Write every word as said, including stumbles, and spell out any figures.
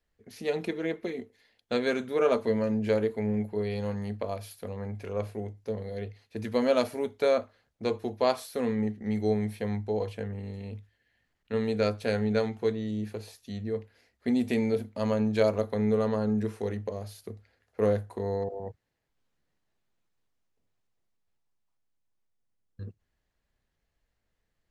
Sì, anche perché poi la verdura la puoi mangiare comunque in ogni pasto, no? Mentre la frutta magari... Cioè, tipo a me la frutta dopo pasto non mi, mi gonfia un po', cioè mi, non mi dà, cioè, mi dà un po' di fastidio. Quindi tendo a mangiarla quando la mangio fuori pasto. Però ecco...